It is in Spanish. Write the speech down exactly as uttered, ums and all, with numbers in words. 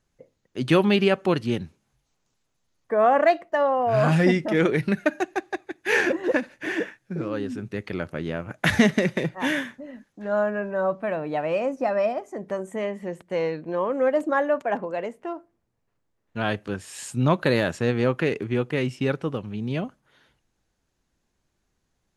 Yo me iría por yen. Correcto. Ay, qué bueno. Oye, sentía que la fallaba. Ah, no, no, no, pero ya ves, ya ves. Entonces, este, no, no eres malo para jugar esto. Ay, pues no creas, ¿eh? Veo que, veo que hay cierto dominio.